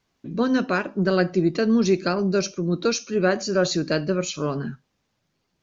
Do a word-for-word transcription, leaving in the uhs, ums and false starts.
Bona part de l'activitat musical dels promotors privats de la ciutat de Barcelona.